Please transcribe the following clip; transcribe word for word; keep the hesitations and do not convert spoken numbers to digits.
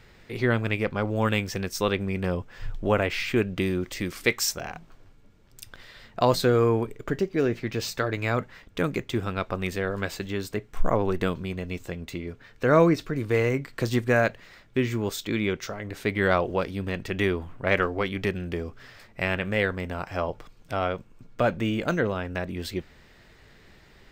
here I'm going to get my warnings, and it's letting me know what I should do to fix that. Also, particularly if you're just starting out, don't get too hung up on these error messages. They probably don't mean anything to you. They're always pretty vague because you've got Visual Studio trying to figure out what you meant to do, right, or what you didn't do, and it may or may not help. Uh, but the underline that usually